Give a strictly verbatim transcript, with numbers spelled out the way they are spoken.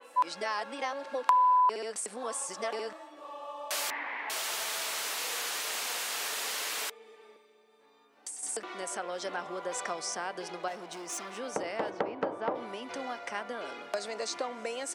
Nessa loja na Rua das Calçadas, no bairro de São José, as vendas aumentam a cada ano. As vendas estão bem